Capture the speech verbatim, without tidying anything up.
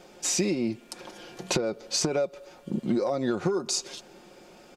C to sit up on your Hertz